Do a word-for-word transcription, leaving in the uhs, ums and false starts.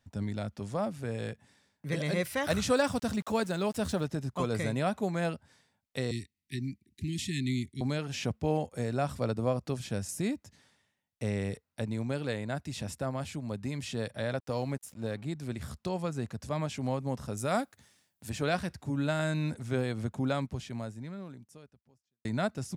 את המילה הטובה, ו... ולהפך? אני, אני שולח אותך לקרוא את זה, אני לא רוצה עכשיו לתת את כל okay. הזה, אני רק אומר, אה, כמו שאני אומר שפו אה, לך ועל הדבר הטוב שעשית, אה, אני אומר לעינתי שעשתה משהו מדהים, שהיה לה את האומץ להגיד ולכתוב על זה, היא כתבה משהו מאוד מאוד חזק, ושולח את כולן ו- וכולם פה שמאזינים לנו למצוא את הפוסט של עינת, תעשו